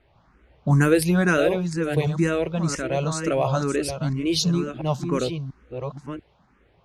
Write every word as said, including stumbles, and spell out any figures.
Una vez liberado, fue enviado a organizar a los trabajadores en Nizhny Nóvgorod.